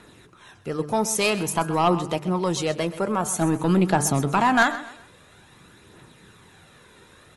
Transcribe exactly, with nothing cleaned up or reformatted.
pelo Conselho Estadual de Tecnologia da Informação e Comunicação do Paraná,